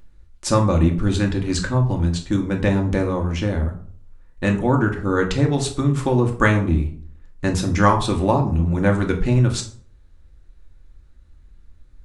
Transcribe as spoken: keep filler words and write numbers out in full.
Somebody presented his compliments to Madame de la Rougierre, and ordered her a tablespoonful of brandy and some drops of laudanum whenever the pain of